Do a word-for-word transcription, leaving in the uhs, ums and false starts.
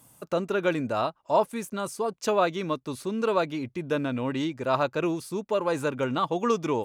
ತಂತ್ರಗಳಿಂದ ಆಫೀಸ್ನ ಸ್ವಚ್ಛವಾಗಿ ಮತ್ತು ಸುಂದ್ರವಾಗಿ ಇಟ್ಟಿದ್ದನ್ನ ನೋಡಿ ಗ್ರಾಹಕರು ಸೂಪರ್ವೈಸರ್ಗಳ್ನ ಹೊಗಳುದ್ರು.